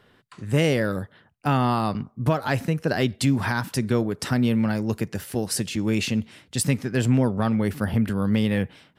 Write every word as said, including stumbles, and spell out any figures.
there. Um, but I think that I do have to go with Tonyan when I look at the full situation. Just think that there's more runway for him to remain a